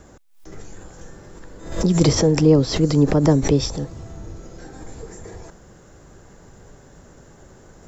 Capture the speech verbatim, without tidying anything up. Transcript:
Идрис энд Лео, с виду не подам песню.